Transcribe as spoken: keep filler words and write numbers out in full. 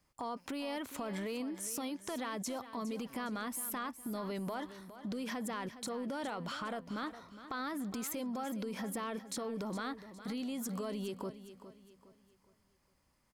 a prayer for rain संयुक्त राज्य अमेरिकामा सात नोभेम्बर दुई हजार चौध र भारतमा पाँच डिसेम्बर दुई हजार चौधमा रिलिज गरिएको